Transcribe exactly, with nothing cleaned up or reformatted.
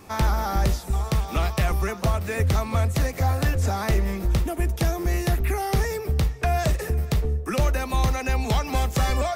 Not everybody come and take a little time. No, it can be a crime. Hey, blow them on and them one more time.